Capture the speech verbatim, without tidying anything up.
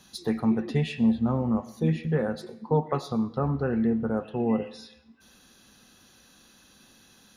The competition is known officially as the Copa Santander Libertadores.